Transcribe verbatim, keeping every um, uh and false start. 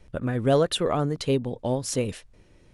but my relics were on the table, all safe.